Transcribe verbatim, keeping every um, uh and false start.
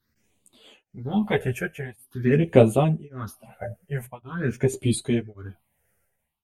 Волга течет через Тверь, Казань и Астрахань и впадает в Каспийское море.